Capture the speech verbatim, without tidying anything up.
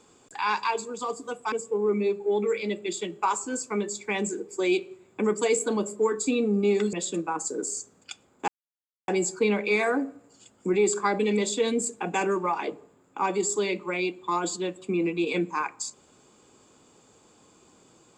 As a result of the funds, will remove older, inefficient buses from its transit fleet and replace them with fourteen new emission buses. That means cleaner air, reduced carbon emissions, a better ride. Obviously, a great positive community impact.